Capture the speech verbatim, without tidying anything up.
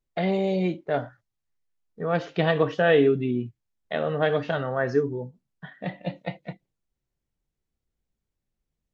Eita, eu acho que quem vai gostar é eu de ir. Ela não vai gostar não, mas eu vou.